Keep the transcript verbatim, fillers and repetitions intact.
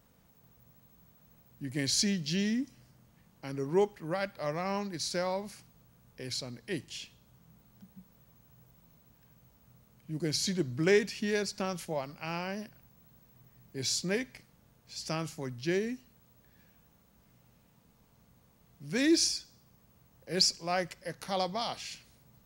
You can see G, and the rope right around itself is an H. You can see the blade here stands for an I. A snake stands for J. This is like a calabash.